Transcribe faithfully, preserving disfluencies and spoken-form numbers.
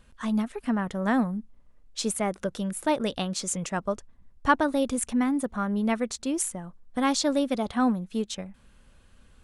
"I never come out alone," she said, looking slightly anxious and troubled. "Papa laid his commands upon me never to do so, but I shall leave it at home in future."